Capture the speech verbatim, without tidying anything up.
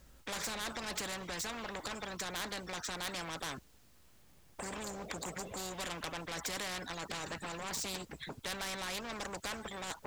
Pelaksanaan pengajaran bahasa memerlukan perencanaan dan pelaksanaan yang matang. Guru, buku-buku, perlengkapan pelajaran, alat-alat evaluasi, dan lain-lain memerlukan